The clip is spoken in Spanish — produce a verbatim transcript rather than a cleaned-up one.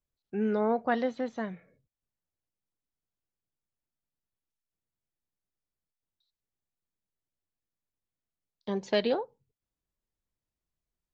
No, ¿cuál es esa? ¿En serio?